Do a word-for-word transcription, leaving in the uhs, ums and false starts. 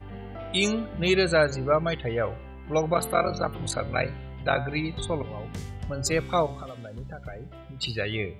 इं नैरोजा जिबा मायथाइयाव ब्लकबास्टार जाफुंसारनाय दागरि सल'आव मोनसे फाव खालामनायनि थाखाय मिथिजायो।